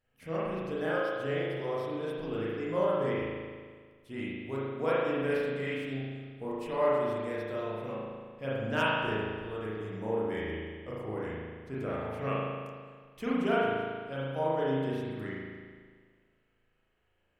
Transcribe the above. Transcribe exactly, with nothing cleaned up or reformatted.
Trump has denounced James Lawson as politically motivated. Gee, what, what investigation or charges against Donald Trump have not been politically motivated, according to Donald Trump? Two judges have already disagreed.